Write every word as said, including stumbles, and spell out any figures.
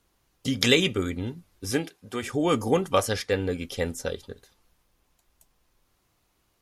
Die Gley-Böden sind durch hohe Grundwasserstände gekennzeichnet.